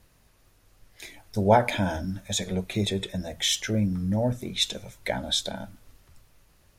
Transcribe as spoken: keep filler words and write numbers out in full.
The Wakhan is located in the extreme northeast of Afghanistan.